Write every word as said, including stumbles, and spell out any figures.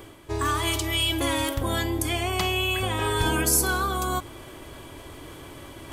I dream that one day our soul